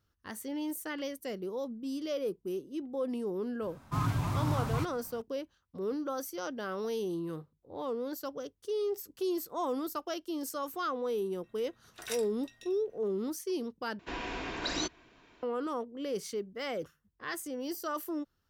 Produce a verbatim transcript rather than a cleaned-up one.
Àṣírí ń sá tẹ̀lé, ó bi í léèrè pé ibo ni òun lọ. Ọmọ ọ̀dọ̀ náà sọ pé mò ń lọ sí ọ̀dọ̀ àwọn èèyàn. Oòrùn sọ pé kí n kí n oòrùn sọ pé kí n sọ fún àwọn èèyàn pé òun kú òun sì ń padà. Àwọn náà lè ṣe bẹ́ẹ̀. Àṣírí sọ fún